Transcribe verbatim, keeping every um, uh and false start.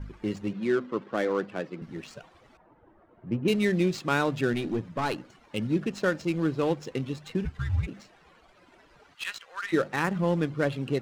is the year for prioritizing yourself. Begin your new smile journey with Byte, and you could start seeing results in just two to three weeks. Just order your at-home impression kit